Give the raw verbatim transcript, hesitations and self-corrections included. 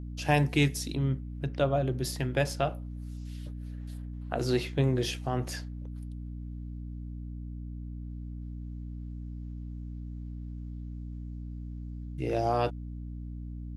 Scheint geht es ihm mittlerweile ein bisschen besser. Also ich bin gespannt. Ja.